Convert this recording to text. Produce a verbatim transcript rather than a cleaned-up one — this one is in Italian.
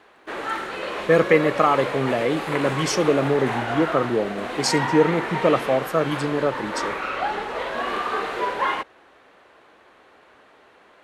per penetrare con lei nell'abisso dell'amore di Dio per l'uomo e sentirne tutta la forza rigeneratrice.